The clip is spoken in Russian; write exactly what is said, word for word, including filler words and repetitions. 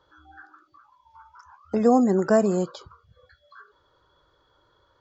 люмен гореть